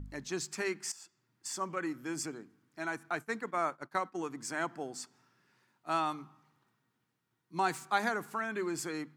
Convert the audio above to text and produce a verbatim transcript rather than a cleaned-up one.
It just takes somebody visiting. And I, I think about a couple of examples. Um, my, I had a friend who was a